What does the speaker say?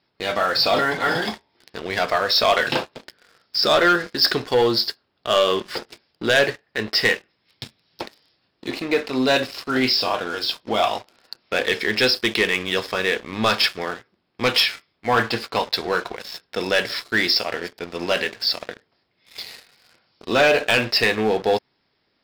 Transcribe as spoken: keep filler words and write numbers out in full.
We have our soldering iron, and we have our solder. Solder is composed of lead and tin. You can get the lead-free solder as well, but if you're just beginning, you'll find it much more, much more difficult to work with, the lead-free solder than the leaded solder. Lead and tin will both